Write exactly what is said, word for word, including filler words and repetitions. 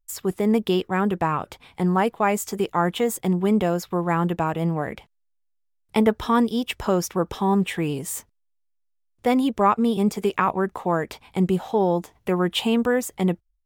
within the gate round about, and likewise to the arches and windows were round about inward. And upon each post were palm trees. Then he brought me into the outward court, and behold, there were chambers and a